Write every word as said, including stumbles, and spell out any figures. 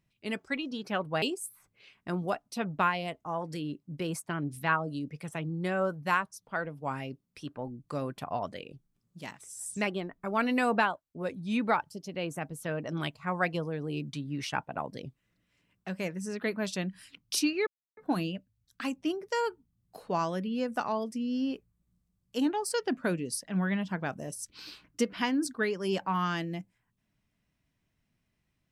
in a pretty detailed way and what to buy at Aldi based on value, because I know that's part of why people go to Aldi. Yes. Megan, I want to know about what you brought to today's episode and like how regularly do you shop at Aldi? Okay, this is a great question. To your point, I think the quality of the Aldi and also the produce, and we're going to talk about this, depends greatly on